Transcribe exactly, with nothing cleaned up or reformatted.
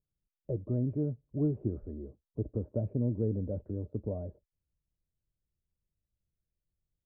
At Grainger, we're here for you with professional-grade industrial supplies.